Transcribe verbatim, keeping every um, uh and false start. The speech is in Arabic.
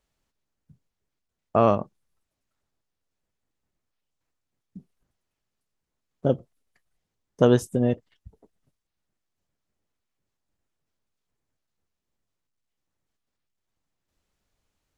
اه. طب طب استمر.